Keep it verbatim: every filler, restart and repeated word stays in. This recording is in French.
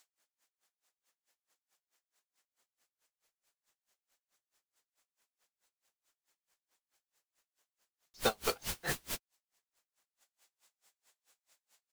C'est un peu...